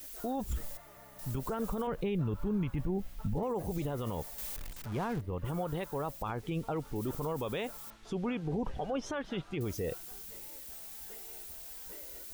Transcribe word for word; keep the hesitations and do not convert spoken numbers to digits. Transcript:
উফ, দোকানখনৰ এই নতুন নীতিটো বৰ অসুবিধাজনক। ইয়াৰ জধে মধে কৰা পাৰ্কিং আৰু প্ৰদূষণৰ বাবে চুবুৰীত বহুত সমস্যাৰ সৃষ্টি হৈছে।